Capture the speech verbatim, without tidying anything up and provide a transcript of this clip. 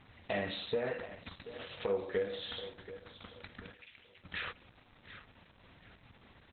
and set focus